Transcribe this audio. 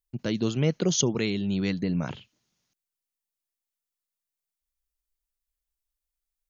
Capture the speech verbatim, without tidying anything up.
treinta y dos metros sobre el nivel del mar.